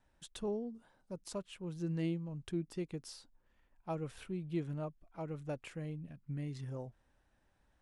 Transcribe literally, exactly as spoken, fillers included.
was told that such was the name on two tickets out of three given up out of that train at Maze Hill.